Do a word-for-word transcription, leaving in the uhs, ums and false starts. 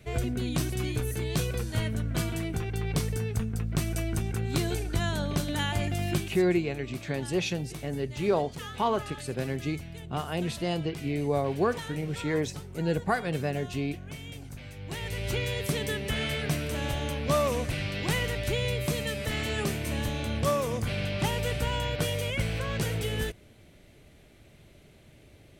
Security, energy transitions, and the geopolitics of energy. Uh, I understand that you uh, worked for numerous years in the Department of Energy.